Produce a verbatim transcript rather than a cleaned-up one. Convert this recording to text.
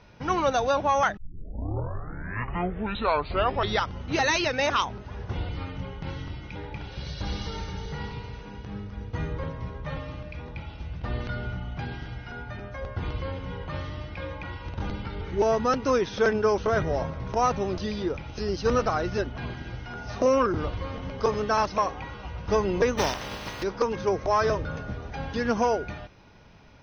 浓浓的文化味儿，跟回校生活一样，越来越美好。我们对神州衰化传统技艺进行了改进，从而更大差、更美化，也更受欢迎。今后